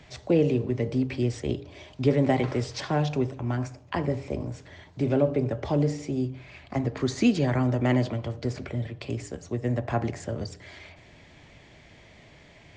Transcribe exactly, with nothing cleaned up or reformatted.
squarely with the D P S A, given that it is charged with, amongst other things, developing the policy and the procedure around the management of disciplinary cases within the public service.